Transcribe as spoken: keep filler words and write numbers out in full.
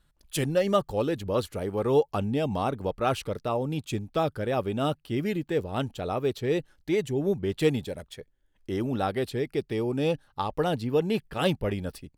ચેન્નઈમાં કોલેજ બસ ડ્રાઈવરો અન્ય માર્ગ વપરાશકર્તાઓની ચિંતા કર્યા વિના કેવી રીતે વાહન ચલાવે છે તે જોવું બેચેનીજનક છે. એવું લાગે છે કે તેઓને આપણા જીવનની કાંઈ પડી નથી.